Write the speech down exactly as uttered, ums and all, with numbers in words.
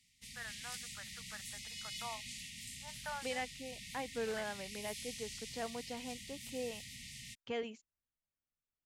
pero no súper, súper tétrico todo. Y entonces, Mira que, ay, dime, perdóname, mira que yo he escuchado mucha gente que, que dice